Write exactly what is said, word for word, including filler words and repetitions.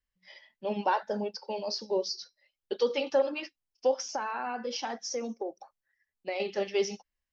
não bata muito com o nosso gosto. Eu tô tentando me forçar a deixar de ser um pouco, né? Então, de vez em